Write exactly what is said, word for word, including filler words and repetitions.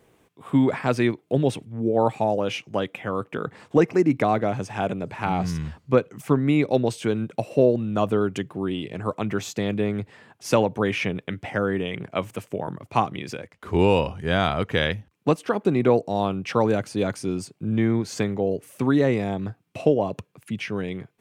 who has a almost Warholish like character, like Lady Gaga has had in the past, mm. but for me, almost to a, a whole nother degree in her understanding, celebration, and parodying of the form of pop music. Cool. Yeah. Okay. Let's drop the needle on Charli X C X's new single three a.m. Pull Up featuring